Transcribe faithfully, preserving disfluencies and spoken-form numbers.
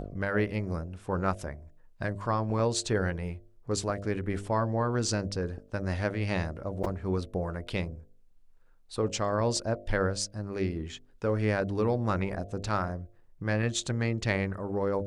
Merry England for nothing, and Cromwell's tyranny was likely to be far more resented than the heavy hand of one who was born a king. So Charles at Paris and Liege, though he had little money at the time, managed to maintain a royal